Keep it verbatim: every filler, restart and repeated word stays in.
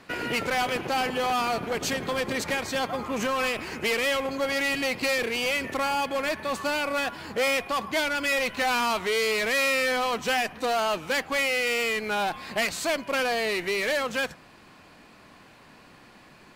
i tre a ventaglio a duecento metri scarsi alla conclusione, Vireo Lungo Virilli che rientra, Bonetto Star e Top Gun America. Vireo Jet, The Queen, è sempre lei, Vireo Jet.